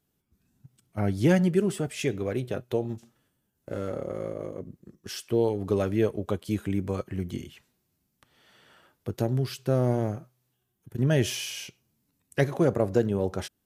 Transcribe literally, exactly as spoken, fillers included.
Я не берусь вообще говорить о том, что в голове у каких-либо людей. Потому что, понимаешь, а какое оправдание у алкаша?